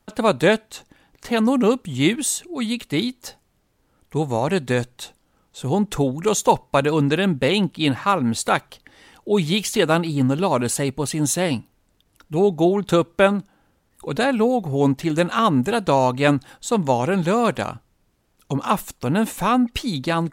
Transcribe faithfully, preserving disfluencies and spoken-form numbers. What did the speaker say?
att det var dött tände hon upp ljus och gick dit. Då var det dött, så hon tog det och stoppade under en bänk i en halmstack och gick sedan in och lade sig på sin säng. Då gol tuppen, och där låg hon till den andra dagen som var en lördag. Om aftonen fann pigan